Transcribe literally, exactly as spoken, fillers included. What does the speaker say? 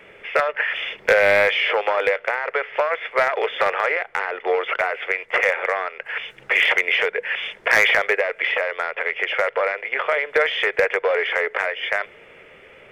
شمال غرب فارس و استانهای البرز، قزوین، تهران پیش بینی شده. پنجشنبه در بیشتر مناطق کشور بارندگی خواهیم داشت. شدت بارش‌های پنجشنبه